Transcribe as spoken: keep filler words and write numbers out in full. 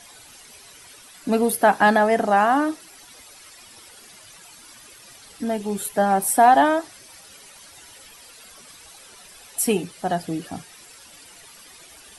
Me gusta Ana Berra, me gusta Sara, sí, para su hija.